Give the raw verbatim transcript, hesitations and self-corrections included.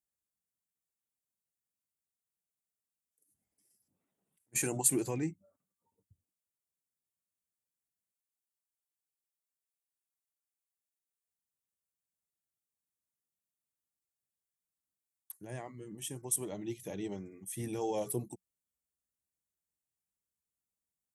ميشن امبوسيبل ايطالي. لا يا عم، ميشن امبوسيبل امريكي تقريبا، في اللي هو توم كروز.